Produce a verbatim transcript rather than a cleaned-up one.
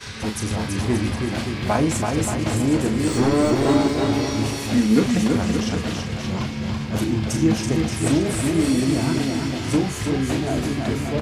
sozusagen will, weiß, weiß, jedem so viel Möglichkeiten geschaffen. Also in dir steckt so viel mehr, so viel mehr, als du dir vorstellst.